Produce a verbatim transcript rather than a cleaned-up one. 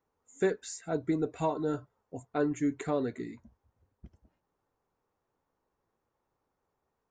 Phipps had been the partner of Andrew Carnegie.